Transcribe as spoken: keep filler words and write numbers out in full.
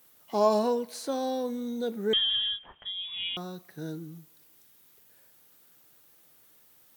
Hearts on the bridge darken.